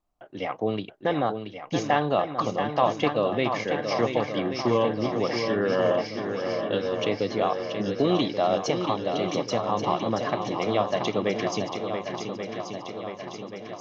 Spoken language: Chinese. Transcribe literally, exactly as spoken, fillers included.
两公里。那么第三个可能到这个位置之后，比如说如果是呃这个叫五公里的健康的这种健康跑，那么它肯定要在这个位置进，这个位置进，这个位置进，这个位置进，这个位置进。